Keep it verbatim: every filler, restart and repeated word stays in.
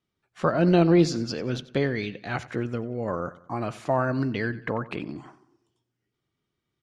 For unknown reasons, it was buried after the war on a farm near Dorking.